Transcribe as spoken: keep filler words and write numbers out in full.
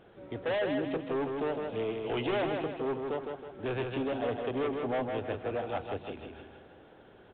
y trae muchos productos, eh, o lleva muchos productos desde Chile al exterior como desde afuera hacia Chile.